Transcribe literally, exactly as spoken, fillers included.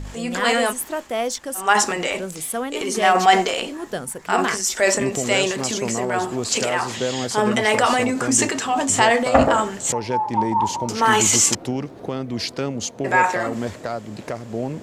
Alinhadas estratégicas, transição energética e mudança climática. Em Congresso Nacional, as duas casas deram essa demonstração do projeto de lei dos combustíveis do futuro, quando estamos por votar o mercado de carbono